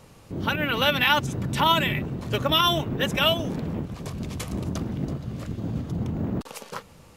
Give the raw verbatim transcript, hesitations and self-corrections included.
one hundred eleven ounces per ton in it. So come on, let's go.